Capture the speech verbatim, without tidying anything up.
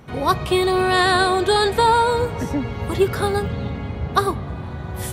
Walking around on those, what do you call them? Oh,